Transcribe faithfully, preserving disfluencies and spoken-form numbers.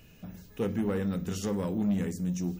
To je bila jedna država, unija između